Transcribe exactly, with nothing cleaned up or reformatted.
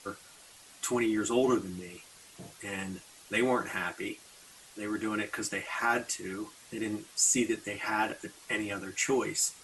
twenty years older than me, and they weren't happy. They were doing it because they had to. They didn't see that they had any other choice.